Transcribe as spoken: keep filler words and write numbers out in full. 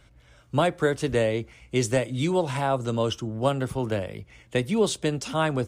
My prayer today is that you will have the most wonderful day, that you will spend time with